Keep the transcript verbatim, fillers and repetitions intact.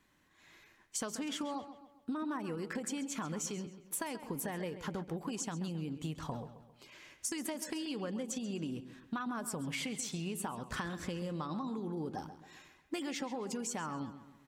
小崔说，妈妈有一颗坚强的心，再苦再累她都不会向命运低头。所以在崔艺文的记忆里，妈妈总是起早贪黑，忙忙碌碌的。那个时候我就想，